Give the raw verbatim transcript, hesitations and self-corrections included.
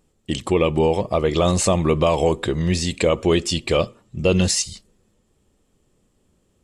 Il collabore avec l'ensemble baroque Musica Poetica d'Annecy.